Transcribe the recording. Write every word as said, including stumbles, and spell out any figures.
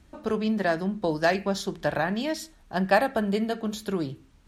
Provindrà d'un pou d'aigües subterrànies encara pendent de construir.